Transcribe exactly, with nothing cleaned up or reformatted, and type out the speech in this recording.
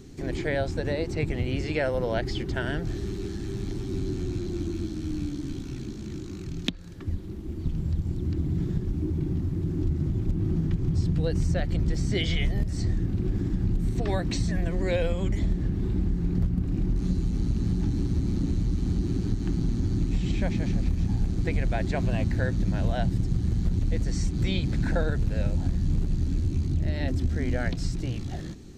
In the trails today, taking it easy, got a little extra time. Split second decisions, forks in the road. Shush, shush, shush. I'm thinking about jumping that curb to my left. It's a steep curb though. Eh, it's pretty darn steep.